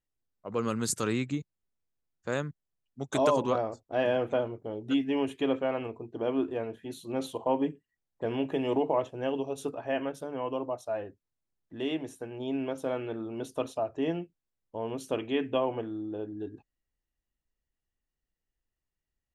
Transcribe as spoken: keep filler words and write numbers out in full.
عقبال ما المستر يجي، فاهم؟ ممكن اه تاخد فعلا، وقت. ايوه ايوه فاهمك. دي دي مشكله فعلا. انا كنت بقابل يعني في ناس صحابي كان ممكن يروحوا عشان ياخدوا حصه احياء مثلا يقعدوا اربع ساعات. ليه؟ مستنيين مثلا المستر ساعتين، هو المستر جه اداهم ال- ال-